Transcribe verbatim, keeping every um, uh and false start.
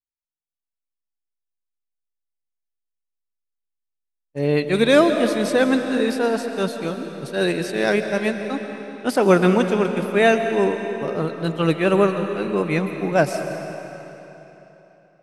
Eh, yo creo que sinceramente de esa situación, o sea, de ese avistamiento, no se acuerda mucho porque fue algo, dentro de lo que yo recuerdo, fue algo bien fugaz.